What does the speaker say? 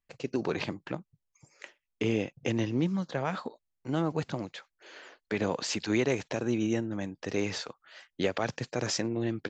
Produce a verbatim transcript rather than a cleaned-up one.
que tú, por ejemplo, eh, en el mismo trabajo no me cuesta mucho. Pero si tuviera que estar dividiéndome entre eso y aparte estar haciendo un emprendimiento,